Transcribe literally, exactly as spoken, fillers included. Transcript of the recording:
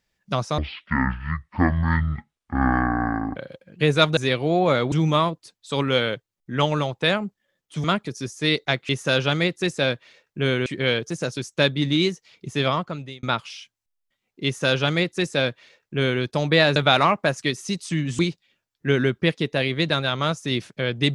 Dans le sens Parce que vu comme une, heu heu, réserve de zéro, heu, ou zoom out sur le long, long terme, souvent que tu sais à que ça a jamais, tu sais, ça le le heu, tu sais, ça se stabilise et c'est vraiment comme des marches et ça a jamais, tu sais, ça le le tomber à zéro valeur parce que si tu oui, le le pire qui est arrivé dernièrement, c'est f heu, début